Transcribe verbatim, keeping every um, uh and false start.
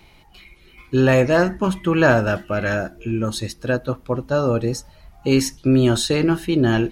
La edad postulada para los estratos portadores es Mioceno final